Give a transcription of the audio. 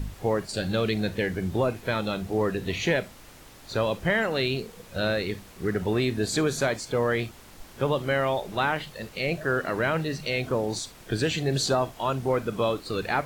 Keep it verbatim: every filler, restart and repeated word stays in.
reports uh, noting that there had been blood found on board the ship. So apparently, uh, if we're to believe the suicide story, Philip Merrill lashed an anchor around his ankles, positioned himself on board the boat so that after